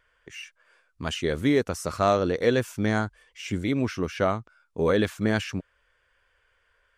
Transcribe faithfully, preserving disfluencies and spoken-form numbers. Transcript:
מה שיביא את השכר ל-אלף מאה שבעים ושלוש או אלף מאה שמונים.